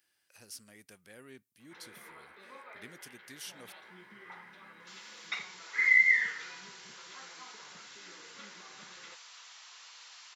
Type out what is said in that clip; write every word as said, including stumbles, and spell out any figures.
has made a very beautiful limited edition of